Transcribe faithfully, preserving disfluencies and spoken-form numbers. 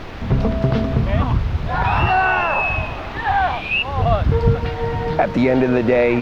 At the end of the day,